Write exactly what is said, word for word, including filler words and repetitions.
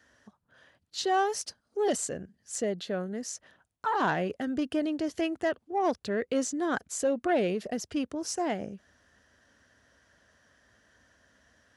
"Just listen," said Jonas. "I am beginning to think that Walter is not so brave as people say."